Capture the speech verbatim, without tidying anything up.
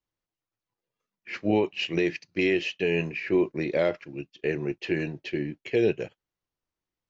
Schwartz left Bear Stearns shortly afterwards and returned to Canada.